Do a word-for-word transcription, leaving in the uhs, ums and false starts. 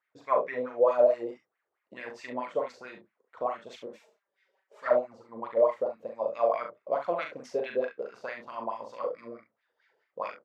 it's not being away, you know, too much. Obviously, kind of just with friends and my girlfriend, thing like that. I, I kind of considered it, but at the same time, I was like, mm, like